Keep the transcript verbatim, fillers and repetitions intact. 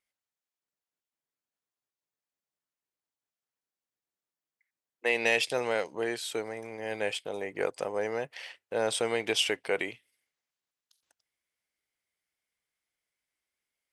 नहीं, नेशनल में वही स्विमिंग में नेशनल नहीं गया था भाई मैं। स्विमिंग डिस्ट्रिक्ट करी।